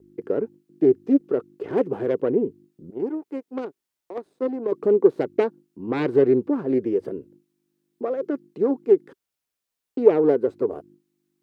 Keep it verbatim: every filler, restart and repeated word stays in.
कर त्यति प्रख्यात भएर पनि मेरो केकमा असली मक्खनको सट्टा मार्जरिन पो हालिदिएछन्। मलाई त त्यो केक आउला जस्तो भयो।